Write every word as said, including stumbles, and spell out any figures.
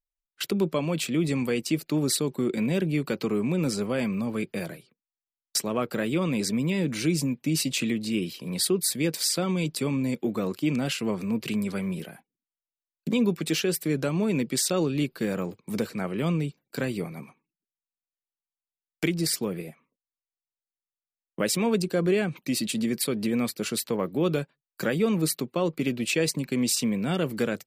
чтобы помочь людям войти в ту высокую энергию, которую мы называем новой эрой. Слова Крайона изменяют жизнь тысячи людей и несут свет в самые темные уголки нашего внутреннего мира. Книгу «Путешествие домой» написал Ли Кэрролл, вдохновленный Крайоном. Предисловие. восьмого декабря тысяча девятьсот девяносто шестого года Крайон выступал перед участниками семинара в городке